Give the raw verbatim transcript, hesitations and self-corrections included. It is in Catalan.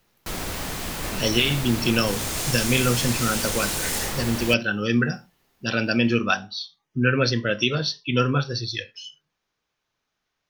La Llei vint-i-nou de mil nou-cents noranta-quatre, de vint-i-quatre de novembre, d'arrendaments urbans, normes imperatives i normes decisions.